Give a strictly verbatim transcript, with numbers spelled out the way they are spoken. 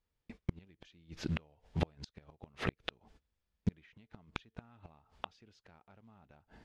měli přijít do vojenského konfliktu. Když někam přitáhla asyrská armáda,